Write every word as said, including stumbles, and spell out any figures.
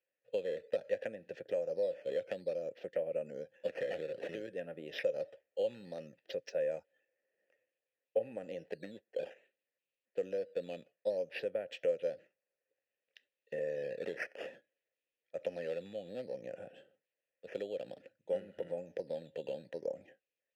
få veta. Jag kan inte förklara varför. Jag kan bara förklara nu okay. att studierna visar att om man så att säga om man inte byter, då löper man avsevärt större eh, risk att om man gör det många gånger här, då förlorar man gång på gång på gång på gång på gång.